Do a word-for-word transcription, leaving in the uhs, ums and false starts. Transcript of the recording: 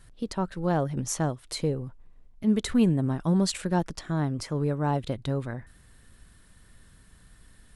He talked well himself, too, and between them I almost forgot the time till we arrived at Dover.